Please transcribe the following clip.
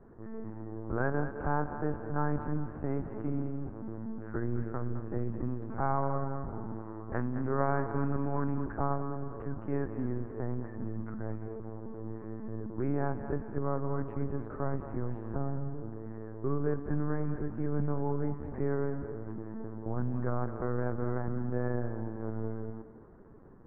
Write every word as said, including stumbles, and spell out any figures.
Let us pass this night in safety, free from Satan's power, and rise when the morning comes to give you thanks and praise. We ask this through our Lord Jesus Christ, your Son, who lives and reigns with you in the Holy Spirit, one God forever and ever.